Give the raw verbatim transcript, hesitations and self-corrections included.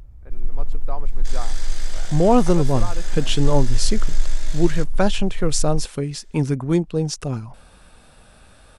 الماتش بتاعه مش متذاع. More than one had she known the secret, would have fashioned her son's face in the Gwynplaine style.